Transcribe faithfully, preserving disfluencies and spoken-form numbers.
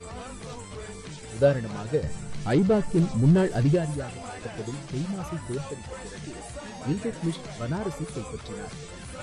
உதாரணமாக ஐபாக்கின் முன்னாள் அதிகாரியாக இருக்கப்படும் தெய்மாசி தோற்கடித்த பிறகு இல்துத்மிஷ் பனாரஸை கைப்பற்றினார்.